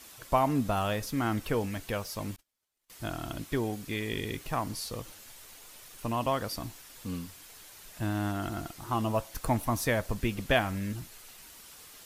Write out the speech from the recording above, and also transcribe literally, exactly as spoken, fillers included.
Bamberg som är en komiker som eh, dog i cancer för några dagar sedan. Mm. Eh, han har varit konferenserad på Big Ben